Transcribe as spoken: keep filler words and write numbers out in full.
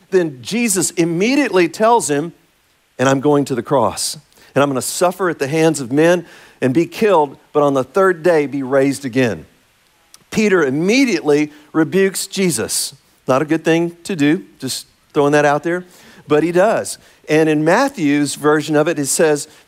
then Jesus immediately tells him, and I'm going to the cross, and I'm going to suffer at the hands of men and be killed, but on the third day be raised again. Peter immediately rebukes Jesus. Not a good thing to do, just throwing that out there, but he does. And in Matthew's version of it, it says